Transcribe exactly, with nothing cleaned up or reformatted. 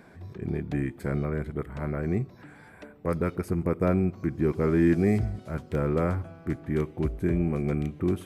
Ini di channel yang sederhana ini. Pada kesempatan video kali ini adalah video kucing mengendus